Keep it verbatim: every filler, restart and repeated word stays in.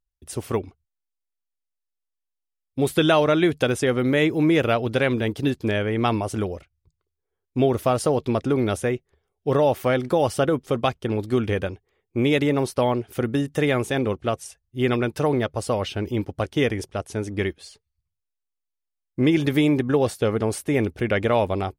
så from. Moster Laura lutade sig över mig och Mera och drämde en knytnäve i mammas lår. Morfar sa åt dem att lugna sig och Rafael gasade upp för backen mot Guldheden, ner genom stan, förbi treans ändhållplats, genom den trånga passagen in på parkeringsplatsens grus. Mild vind blåste över de stenprydda gravarna